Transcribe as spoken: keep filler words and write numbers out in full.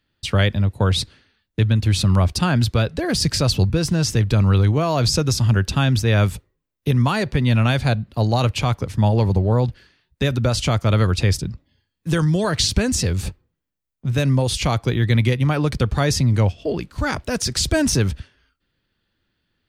right? And of course, they've been through some rough times, but they're a successful business. They've done really well. I've said this a hundred times. They have, in my opinion, and I've had a lot of chocolate from all over the world, they have the best chocolate I've ever tasted. They're more expensive than most chocolate you're going to get. You might look at their pricing and go, holy crap, that's expensive.